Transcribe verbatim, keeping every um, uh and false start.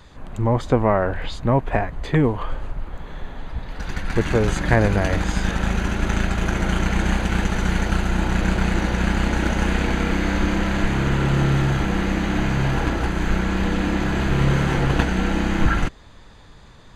most of our snowpack too, which was kind of nice.